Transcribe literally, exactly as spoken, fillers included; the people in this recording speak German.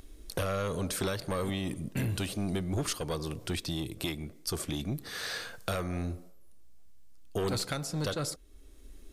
Äh, und vielleicht mal irgendwie durch, mit dem Hubschrauber so durch die Gegend zu fliegen. Ähm, und das kannst du mit da, Just